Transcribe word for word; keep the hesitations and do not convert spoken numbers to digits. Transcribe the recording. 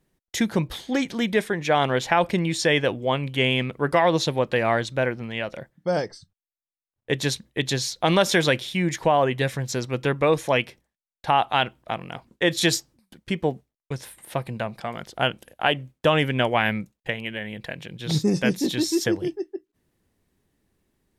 two completely different genres. How can you say that one game, regardless of what they are, is better than the other? Facts. It just, it just, unless there's like huge quality differences, but they're both like top. I, I don't know. It's just people with fucking dumb comments. I, I don't even know why I'm paying it any attention. Just, that's just silly.